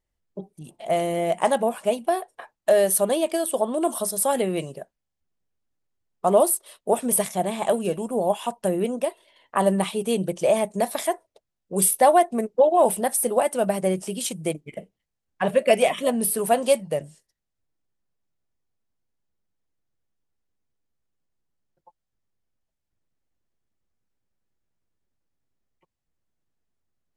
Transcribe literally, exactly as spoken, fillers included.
بصي آه انا بروح جايبه آه صينيه كده صغنونه مخصصاها للرنجه. خلاص، واروح مسخناها قوي يا لولو، واروح حاطه الرنجه على الناحيتين، بتلاقيها اتنفخت واستوت من جوه، وفي نفس الوقت ما بهدلتلكيش الدنيا ده. على فكره دي احلى من السلوفان جدا.